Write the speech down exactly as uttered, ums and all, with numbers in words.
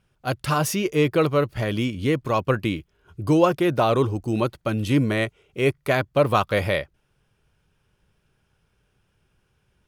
اٹھاسی ایکڑ پر پھیلی یہ پراپرٹی گوا کے دارالحکومت پنجیم میں ایک کیپ پر واقع ہے۔